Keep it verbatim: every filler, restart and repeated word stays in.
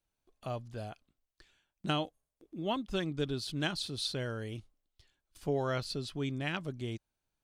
of that. Now, one thing that is necessary for us as we navigate